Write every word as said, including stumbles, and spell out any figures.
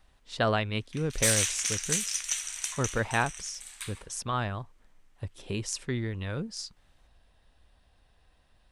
Shall I make you a pair of slippers? Or perhaps, with a smile, a case for your nose?